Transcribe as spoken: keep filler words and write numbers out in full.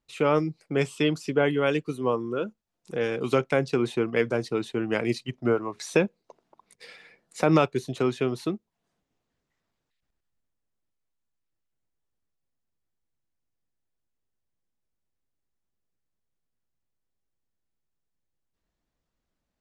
Şu an mesleğim siber güvenlik uzmanlığı. Ee, uzaktan çalışıyorum, evden çalışıyorum yani hiç gitmiyorum ofise. Sen ne yapıyorsun, çalışıyor musun?